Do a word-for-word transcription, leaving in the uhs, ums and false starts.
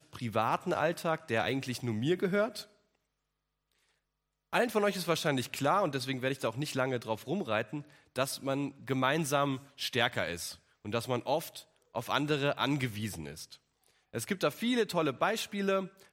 privaten Alltag, der eigentlich nur mir gehört. Allen von euch ist wahrscheinlich klar, und deswegen werde ich da auch nicht lange drauf rumreiten, dass man gemeinsam stärker ist und dass man oft auf andere angewiesen ist. Es gibt da viele tolle Beispiele.